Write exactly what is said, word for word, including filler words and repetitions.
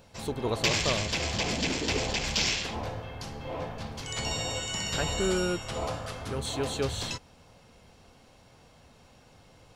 速度が下がった。回復。よしよしよし。